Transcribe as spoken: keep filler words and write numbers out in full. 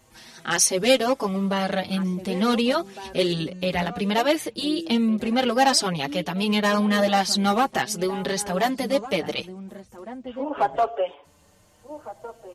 a Severo con un bar en Tenorio. Él era la primera vez. Y en primer lugar a Sonia, que también era una de las novatas de un restaurante de Pedre. Uf, a tope. Uf, a tope.